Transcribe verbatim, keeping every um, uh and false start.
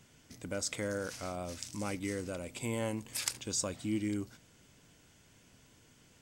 the best care of my gear that I can, just like you do.